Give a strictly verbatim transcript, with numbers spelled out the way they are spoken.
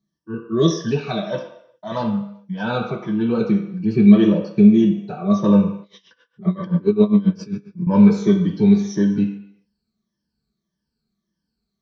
بص، ليه حلقات. انا يعني انا فاكر ليه دلوقتي جه في دماغي لقطتين ليه بتاع مثلا لما كان بيقول مام السيلبي مام السيلبي توماس السيلبي.